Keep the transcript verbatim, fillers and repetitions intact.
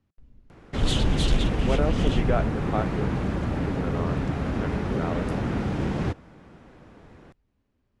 What else have you got in your pocket? Moving on. Turning to Alex.